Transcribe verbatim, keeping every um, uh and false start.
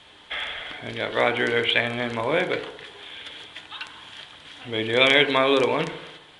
I got Roger there standing in my way, but no big deal. Here's my little one.